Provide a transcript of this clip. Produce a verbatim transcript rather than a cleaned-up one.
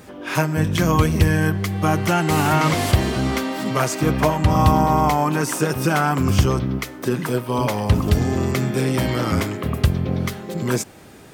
همه جای بدنم بس که پامال ستم شد، دل وامونده من مثل